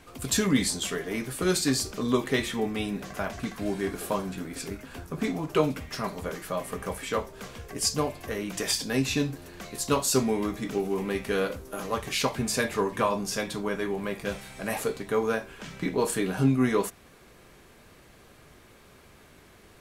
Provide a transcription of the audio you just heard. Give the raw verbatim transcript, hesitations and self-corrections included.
For two reasons really. The first is a location will mean that people will be able to find you easily, and people don't travel very far for a coffee shop. It's not a destination, it's not somewhere where people will make a, a like a shopping centre or a garden centre where they will make a, an effort to go there. People are feeling hungry or